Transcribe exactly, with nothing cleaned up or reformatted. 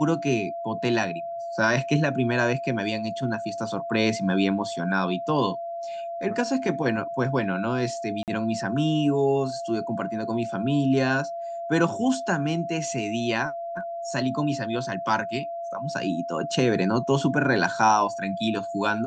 juro que boté lágrimas. O sea, es que es la primera vez que me habían hecho una fiesta sorpresa y me había emocionado y todo. El caso es que, bueno, pues bueno, ¿no? Este, vinieron mis amigos, estuve compartiendo con mis familias, pero justamente ese día salí con mis amigos al parque, estamos ahí, todo chévere, ¿no? Todos súper relajados, tranquilos, jugando.